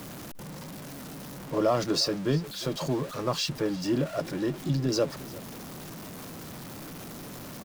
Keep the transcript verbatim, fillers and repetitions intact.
Au large de cette baie se trouve un archipel d'îles appelé île des Apôtres.